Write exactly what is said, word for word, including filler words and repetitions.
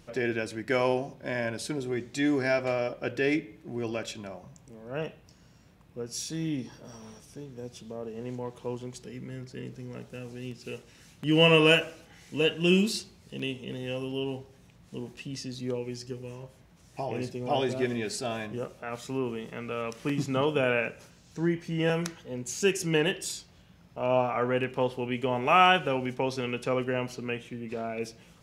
Updated as we go, and as soon as we do have a, a date, we'll let you know. All right. Let's see. Uh, I think that's about it. Any more closing statements? Anything like that? We need to. You want to let let loose? Any any other little little pieces you always give off? Polly's, Polly's like giving you a sign. Yep, absolutely. And uh, please know that at three P M in six minutes, uh, our Reddit post will be going live. That will be posted in the Telegram, so make sure you guys